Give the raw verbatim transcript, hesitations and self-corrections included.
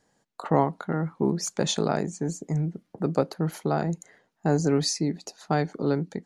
Crocker, who specializes in the butterfly, has received five Olympic